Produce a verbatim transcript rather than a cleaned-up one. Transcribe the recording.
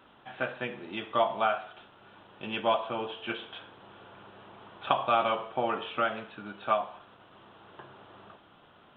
excess ink that you've got left in your bottles, just top that up, pour it straight into the top.